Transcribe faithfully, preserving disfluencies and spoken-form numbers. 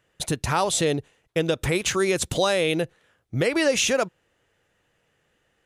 to Towson in the Patriots plane. Maybe they should have